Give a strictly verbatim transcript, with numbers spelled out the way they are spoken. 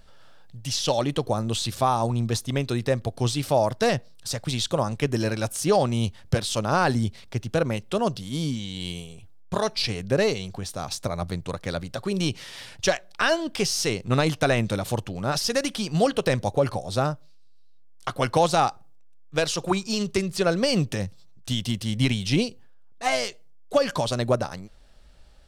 Di solito quando si fa un investimento di tempo così forte si acquisiscono anche delle relazioni personali che ti permettono di procedere in questa strana avventura che è la vita. Quindi, cioè, anche se non hai il talento e la fortuna, se dedichi molto tempo a qualcosa, a qualcosa verso cui intenzionalmente ti, ti, ti dirigi, beh, qualcosa ne guadagni.